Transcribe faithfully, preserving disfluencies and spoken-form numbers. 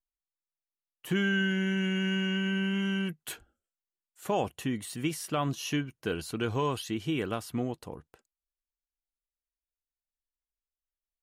Tut! Fartygsvisslan tjuter så det hörs i hela Småtorp.